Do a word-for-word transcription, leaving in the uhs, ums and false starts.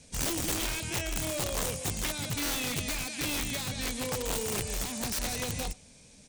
Gabi, Gabi, Gabi, Gabi, Arrascaeta